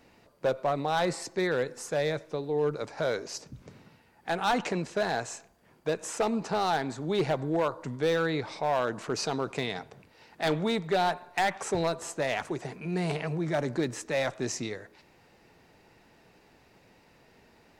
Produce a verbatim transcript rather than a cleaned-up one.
but by my Spirit, saith the Lord of hosts. And I confess that sometimes we have worked very hard for summer camp. And we've got excellent staff. We think, man, we got a good staff this year.